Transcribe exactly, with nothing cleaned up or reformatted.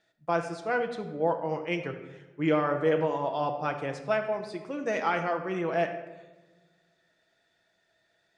By subscribing to War on Anchor, we are available on all podcast platforms, including the iHeartRadio app.